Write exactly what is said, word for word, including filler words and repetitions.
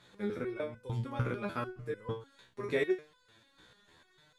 el rela- un poquito más relajante, ¿no? Porque hay